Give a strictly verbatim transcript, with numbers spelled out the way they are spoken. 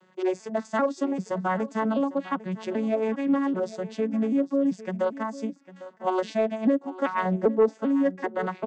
Sida sawsanaysa baaritaan lagu xaqiijinayo eedeymaha loo soo jeedinayo booliiska dalkaasi oo la sheegay inay ku kacaan gabdho fuliya ka dhana